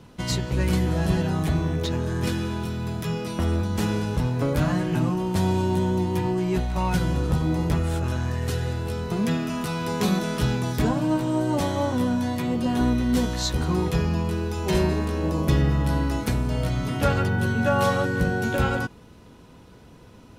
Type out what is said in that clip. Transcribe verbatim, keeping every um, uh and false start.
To play right on time. I know your part will go fine. Fly down to Mexico.